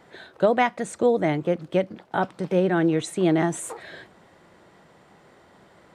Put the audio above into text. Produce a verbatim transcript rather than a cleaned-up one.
Go back to school then. Get, get up to date on your C N S